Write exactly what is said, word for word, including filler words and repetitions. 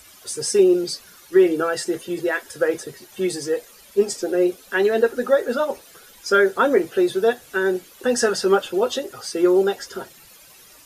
the seams really nicely if you use the activator, because it fuses it instantly and you end up with a great result. So I'm really pleased with it, and thanks ever so much for watching. I'll see you all next time.